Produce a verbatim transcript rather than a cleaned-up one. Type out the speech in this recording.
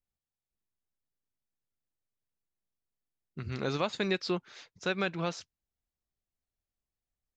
Mhm. Also was, wenn jetzt so, sag mal, du hast